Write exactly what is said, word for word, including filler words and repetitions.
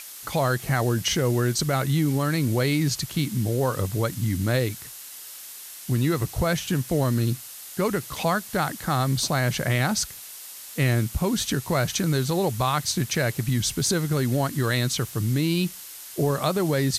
Clark Howard Show, where it's about you learning ways to keep more of what you make. When you have a question for me, go to clark.com slash ask and post your question. There's a little box to check if you specifically want your answer from me or other ways